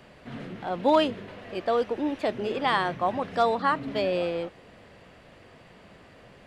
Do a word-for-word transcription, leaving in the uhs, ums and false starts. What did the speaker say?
uh, vui thì tôi cũng chợt nghĩ là có một câu hát về